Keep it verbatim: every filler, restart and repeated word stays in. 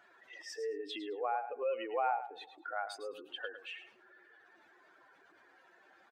You say that you your wife, love your wife as Christ loves the church.